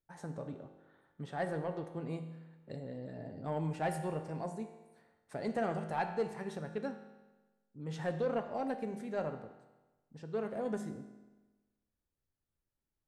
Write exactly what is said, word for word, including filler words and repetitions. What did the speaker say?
احسن طريقه. مش عايزك برضو تكون ايه آه هو مش عايز يضرك، فاهم قصدي؟ فانت لما تروح تعدل في حاجه شبه كده مش هتضرك اه، لكن في ضرر برضه، مش هتضرك قوي بس